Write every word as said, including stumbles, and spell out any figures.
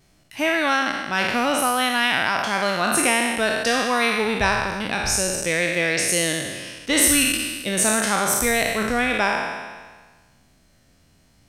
Hey everyone, my co-host Ollie and I are out traveling once again, but don't worry, we'll be back with new episodes very, very soon. This week, in the summer travel spirit, we're throwing it back